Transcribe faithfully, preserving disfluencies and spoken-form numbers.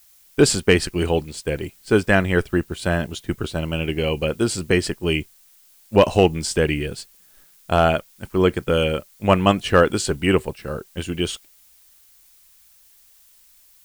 This is basically holding steady. It says down here three percent. It was two percent a minute ago, but this is basically what holding steady is. Uh, if we look at the one-month chart, this is a beautiful chart. As we just